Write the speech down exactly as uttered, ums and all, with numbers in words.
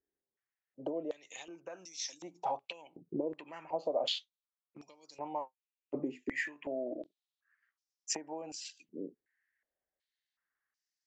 دول يعني هل ده اللي يخليك تحطهم برضه مهما حصل عشان مجرد ان هم بيشوطوا في بوينتس؟